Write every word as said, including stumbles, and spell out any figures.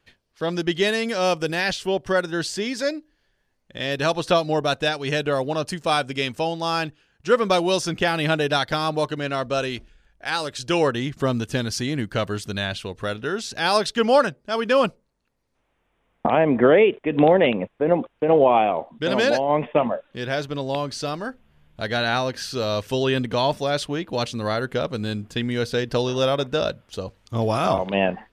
from the beginning of the Nashville Predators season. And to help us talk more about that, we head to our one oh two point five The Game phone line, driven by Wilson County Hyundai dot com. Welcome in our buddy Alex Doherty from the Tennessean, who covers the Nashville Predators. Alex, good morning. How we doing? I'm great. Good morning. It's been a, been a while. Been, been a minute. A long summer. It has been a long summer. I got Alex uh, fully into golf last week, watching the Ryder Cup, and then Team U S A totally let out a dud. So, oh wow, oh man,